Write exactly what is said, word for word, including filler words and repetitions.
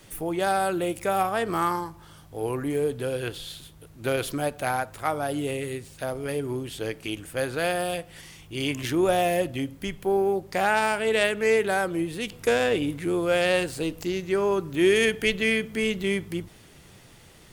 Il faut y aller carrément, au lieu de, de se mettre à travailler. Savez-vous ce qu'il faisait? Il jouait du pipeau car il aimait la musique. Il jouait, cet idiot, du pi du pi du pi.